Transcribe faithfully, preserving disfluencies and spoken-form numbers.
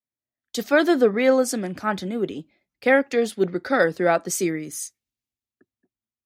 To further the realism and continuity, characters would recur throughout the series.